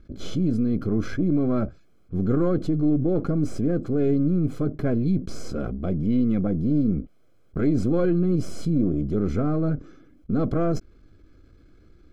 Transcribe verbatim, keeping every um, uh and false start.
отчизной крушимого, в гроте глубоком светлая нимфа Калипсо, богиня богинь, произвольной силой держала напрасно